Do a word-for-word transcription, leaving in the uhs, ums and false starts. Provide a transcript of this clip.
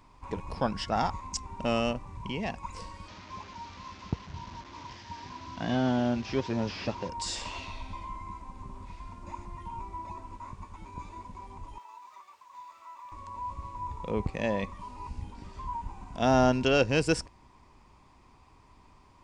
Gonna crunch that. Uh, yeah. And she also has Shuppet. Okay. And uh, here's this